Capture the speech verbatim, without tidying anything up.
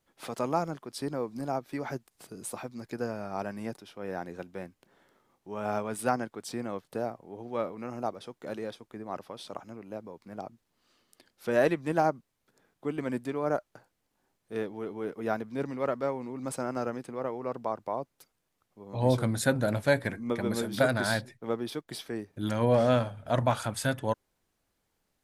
فطلعنا الكوتشينة وبنلعب في واحد صاحبنا كده على نياته شوية يعني غلبان، ووزعنا الكوتشينة وبتاع، وهو قلنا له هنلعب اشك، قال ايه اشك دي معرفهاش، شرحنا له اللعبة وبنلعب. فقال لي بنلعب كل ما نديله ورق، إيه، و- و- ويعني بنرمي الورق بقى ونقول مثلا انا رميت الورق واقول اربع اربعات، وما وهو بيشك، كان مصدق، انا فاكر ما, كان ب- ما مصدقنا بيشكش عادي. ما بيشكش فيا. اللي هو اه اربع خمسات